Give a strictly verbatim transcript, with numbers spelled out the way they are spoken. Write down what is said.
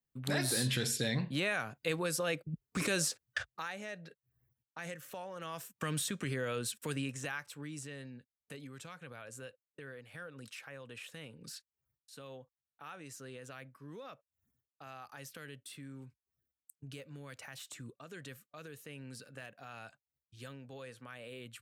was, that's interesting. Yeah, it was like because I had I had fallen off from superheroes for the exact reason that you were talking about, is that they're inherently childish things. So obviously, as I grew up, uh, I started to get more attached to other diff- other things that uh, young boys my age